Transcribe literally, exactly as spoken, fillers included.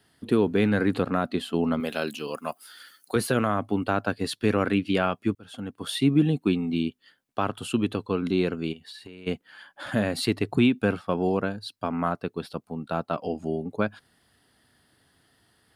Tutti o ben ritornati su una mela al giorno. Questa è una puntata che spero arrivi a più persone possibili, quindi parto subito col dirvi: se, eh, siete qui, per favore spammate questa puntata ovunque.